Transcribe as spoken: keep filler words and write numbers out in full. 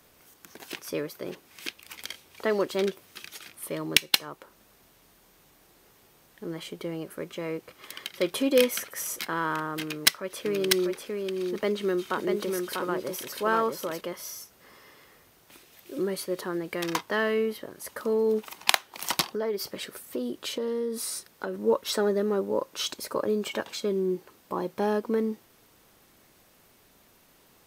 Seriously. Don't watch any film with a dub. Unless you're doing it for a joke. So two discs, um, Criterion, Criterion, the Benjamin Button, Benjamin discs Button were like this as well. Like this. So I guess most of the time they're going with those. But that's cool. A load of special features. I've watched some of them. I watched. It's got an introduction by Bergman.